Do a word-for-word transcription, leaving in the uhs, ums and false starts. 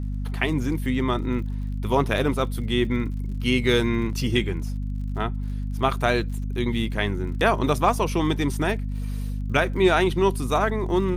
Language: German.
keinen Sinn für jemanden, Davante Adams abzugeben gegen T. Higgins. Ja? Das macht halt irgendwie keinen Sinn. Ja, und das war's auch schon mit dem Snack. Bleibt mir eigentlich nur noch zu sagen und